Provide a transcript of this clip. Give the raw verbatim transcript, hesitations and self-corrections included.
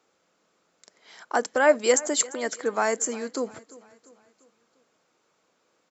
отправь весточку не открывается youtube